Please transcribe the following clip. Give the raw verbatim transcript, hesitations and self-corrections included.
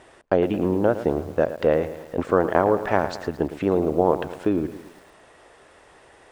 I had eaten nothing that day, and for an hour past had been feeling the want of food.